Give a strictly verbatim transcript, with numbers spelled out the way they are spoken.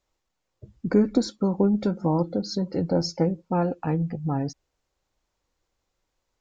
Goethes berühmte Worte sind in das Denkmal eingemeißelt.